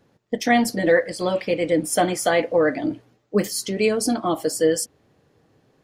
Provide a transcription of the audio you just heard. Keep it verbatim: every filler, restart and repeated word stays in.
The transmitter is located in Sunnyside, Oregon, with studios and offices